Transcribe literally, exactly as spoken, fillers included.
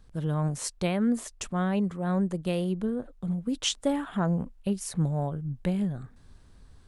The long stems twined round the gable, on which there hung a small bell.